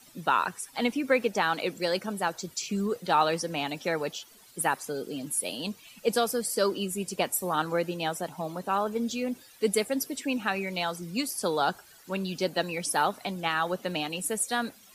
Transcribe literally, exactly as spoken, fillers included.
box. And if you break it down, it really comes out to two dollars a manicure, which is absolutely insane. It's also so easy to get salon-worthy nails at home with Olive and June. The difference between how your nails used to look when you did them yourself and now with the Mani system